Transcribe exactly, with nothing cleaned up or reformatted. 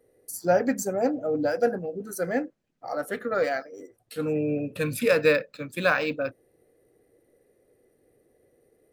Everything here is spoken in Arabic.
بس لعيبه زمان او اللعيبه اللي موجوده زمان على فكره يعني كانوا، كان في اداء، كان في لعيبه.